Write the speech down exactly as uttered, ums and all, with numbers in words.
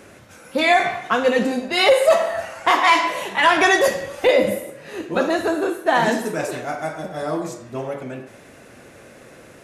Here, I'm gonna do this, and I'm gonna do this. Well, but this is the stance. This is the best thing. I, I, I always don't recommend